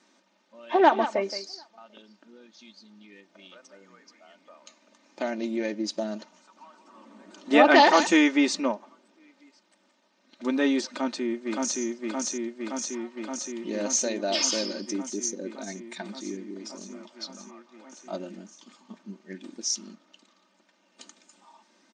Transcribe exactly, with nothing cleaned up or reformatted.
Pull out my face. Apparently U A V's banned. Yeah, okay. And counter U V is not. When they use counter U V, counter U V, counter U V, counter U V, counter U V. Yeah, say that, say that deeply said, and counter U V is not. I don't know. I'm not really listening.